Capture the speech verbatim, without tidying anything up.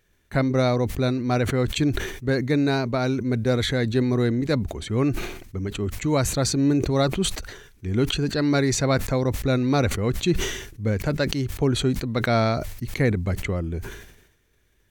ካምብራ አውሮፕላን ማረፊያዎችን በገና በዓል መዳረሻ ጀምሮ የሚጠብቁ ሲሆን በመጪዎቹ አስራ ስምንት ወራት ውስጥ ሌሎች ተጨማሪ ሰባት አውሮፕላን ማረፊያዎች በታጣቂ ፖሊሶች ጥበቃ ይካሄድባቸዋል።